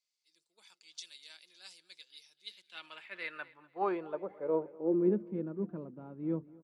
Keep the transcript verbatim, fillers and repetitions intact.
idinkugu xaqiijinayaa in ilaahay magacii haddii xitaa madaxdeena bambooyin lagu xiro oo midabkeena dhulka la daadiyo